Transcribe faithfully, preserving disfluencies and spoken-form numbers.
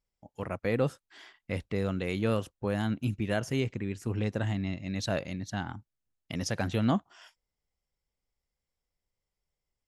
o raperos, este, donde ellos puedan inspirarse y escribir sus letras en, e- en esa, en esa, en esa canción, ¿no?